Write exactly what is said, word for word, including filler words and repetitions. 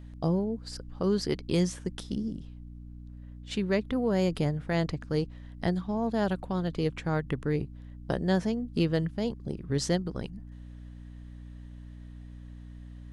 Oh, suppose it is the key. She raked away again frantically and hauled out a quantity of charred debris, but nothing even faintly resembling